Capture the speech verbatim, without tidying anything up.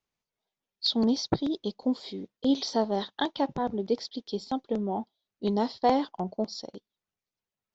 Son esprit est confus et il s'avère incapable d'expliquer simplement une affaire en conseil.